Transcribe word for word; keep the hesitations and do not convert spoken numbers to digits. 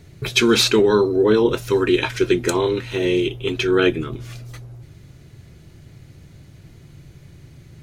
To restore royal authority after the Gong He interregnum.